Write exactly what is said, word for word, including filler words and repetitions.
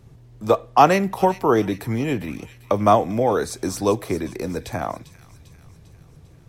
The unincorporated community of Mount Morris is located in the town.